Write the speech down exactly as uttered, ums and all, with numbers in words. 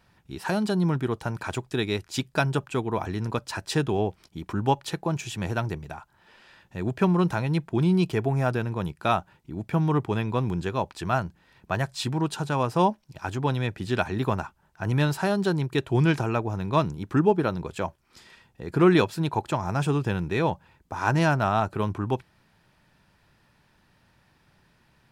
이 사연자님을 비롯한 가족들에게 직간접적으로 알리는 것 자체도 이 불법 채권 추심에 해당됩니다. 우편물은 당연히 본인이 개봉해야 되는 거니까 이 우편물을 보낸 건 문제가 없지만 만약 집으로 찾아와서 아주버님의 빚을 알리거나 아니면 사연자님께 돈을 달라고 하는 건 이 불법이라는 거죠. 그럴 리 없으니 걱정 안 하셔도 되는데요. 만에 하나 그런 불법